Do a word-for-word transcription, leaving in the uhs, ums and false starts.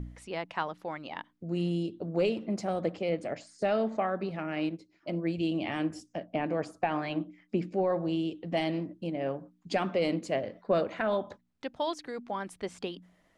California. We wait until the kids are so far behind in reading and and or spelling before we then, you know, jump in to, quote, help. DePole's group wants the state